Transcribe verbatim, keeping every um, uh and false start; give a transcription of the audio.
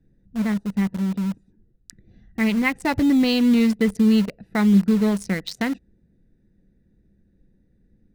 What else is happening, Jess? All right, next up in the main news this week from Google Search Central.